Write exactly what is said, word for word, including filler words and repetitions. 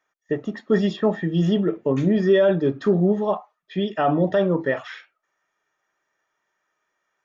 Cette exposition fut visible au Muséal de Tourouvre puis à Montagne-au-Perche.